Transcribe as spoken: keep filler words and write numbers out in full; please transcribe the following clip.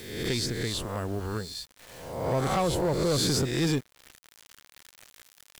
face to face with my Wolverines. While the college football playoff system isn't